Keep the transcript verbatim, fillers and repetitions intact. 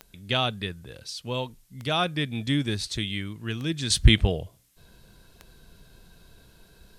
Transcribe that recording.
God did this. Well, God didn't do this to you. Religious people